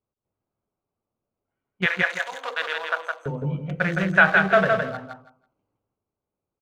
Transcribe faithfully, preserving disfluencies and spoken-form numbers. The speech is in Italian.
Il riassunto delle votazioni è presentato in tabella.